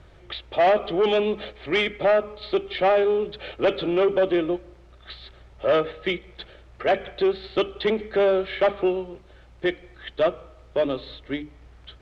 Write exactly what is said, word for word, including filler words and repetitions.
Part woman, three parts a child, let nobody looks. Her feet practice a tinker shuffle, picked up on a street.